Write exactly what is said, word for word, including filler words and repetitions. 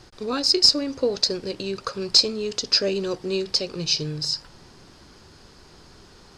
Why is it so important that you continue to train up new technicians?